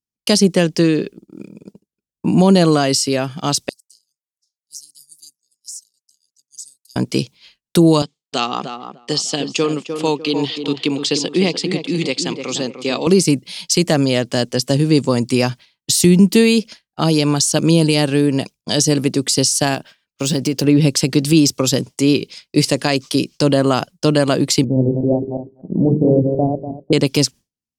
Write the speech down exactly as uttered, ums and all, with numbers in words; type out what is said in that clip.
käsitelty monenlaisia aspekteja siinä hyvinvoinnissa, jota museokäynti tuottaa. Tässä John Fogin tutkimuksessa yhdeksänkymmentäyhdeksän prosenttia olisi sitä mieltä, että sitä hyvinvointia syntyi. Aiemmassa Mieli ry:n selvityksessä prosentit oli yhdeksänkymmentäviisi prosenttia, yhtä kaikki todella, todella yksimielisiä museoista.